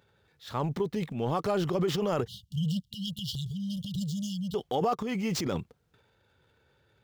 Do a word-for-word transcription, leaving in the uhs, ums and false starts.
সাম্প্রতিক মহাকাশ গবেষণার প্রযুক্তিগত সাফল্যের কথা জেনে আমি তো অবাক হয়ে গিয়েছিলাম।